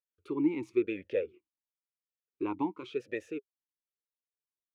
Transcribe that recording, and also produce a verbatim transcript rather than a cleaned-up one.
Tournée S V B U K. La banque H S B C